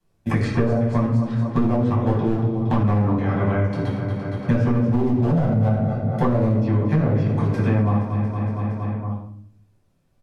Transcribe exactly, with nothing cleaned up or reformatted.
näiteks peaanikud või lausa kodu on laulugi ära võetud. Ja see pole olnud ju eraisikute teema.